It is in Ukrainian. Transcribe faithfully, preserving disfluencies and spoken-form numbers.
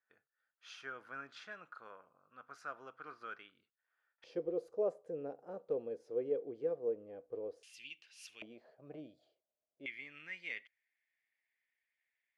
що Винниченко написав Лепрозорій, щоб розкласти на атоми своє уявлення про світ своїх мрій. І він не є